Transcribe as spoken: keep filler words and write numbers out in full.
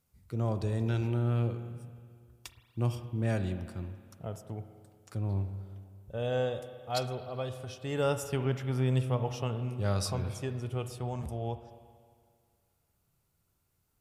Genau, der ihn dann äh, noch mehr lieben kann. Als du. Genau. Äh, also, aber ich verstehe das theoretisch gesehen. Ich war auch schon in ja, komplizierten Situationen, wo